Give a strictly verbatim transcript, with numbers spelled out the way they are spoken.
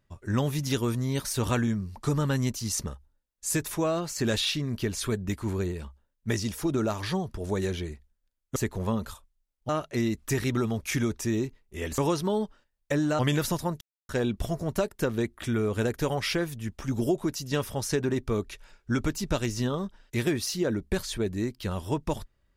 L'envie d'y revenir se rallume comme un magnétisme. Cette fois, c'est la Chine qu'elle souhaite découvrir. Mais il faut de l'argent pour voyager. C'est convaincre. Elle est terriblement culottée et elle, heureusement, elle l'a. En mille neuf cent trente-quatre, elle prend contact avec le rédacteur en chef du plus gros quotidien français de l'époque, Le Petit Parisien, et réussit à le persuader qu'un reporter